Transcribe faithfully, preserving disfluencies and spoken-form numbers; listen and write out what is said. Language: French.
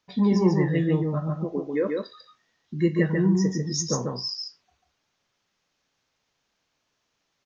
Inclinaison des rayons par rapport au dioptre qui détermine cette distance.